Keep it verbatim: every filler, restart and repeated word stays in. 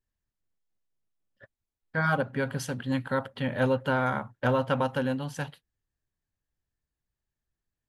Cara, pior que a Sabrina Carpenter, ela tá, ela tá batalhando há um certo